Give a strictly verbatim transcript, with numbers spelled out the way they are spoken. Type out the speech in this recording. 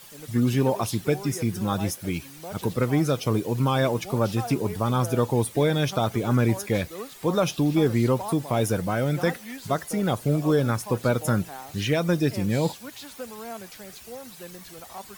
Využilo asi päťtisíc mladistvých. Ako prvý začali od mája očkovať deti od dvanásť rokov Spojené štáty americké. Podľa štúdie výrobcu Pfizer-BioNTech vakcína funguje na sto percent. Žiadne deti neoch...